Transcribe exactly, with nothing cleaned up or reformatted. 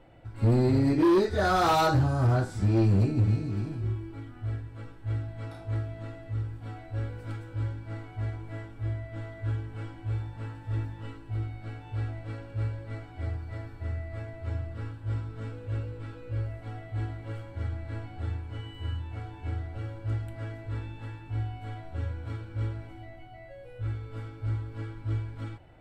गिरजाधासी